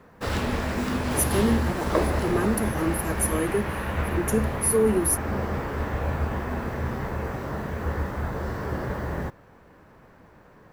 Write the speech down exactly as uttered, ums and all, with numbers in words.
Es können aber auch bemannte Raumfahrzeuge vom Typ Sojus